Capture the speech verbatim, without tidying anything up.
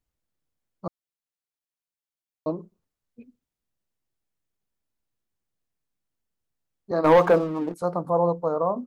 يعني هو كان ساعتها مفعل وضع الطيران.